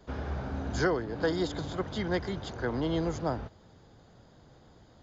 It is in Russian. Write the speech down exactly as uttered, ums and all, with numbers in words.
джой это есть конструктивная критика мне не нужна